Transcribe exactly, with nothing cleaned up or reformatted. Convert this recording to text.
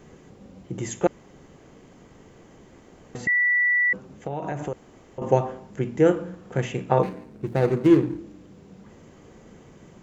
He described for effort to avoid retail crashing out without a deal.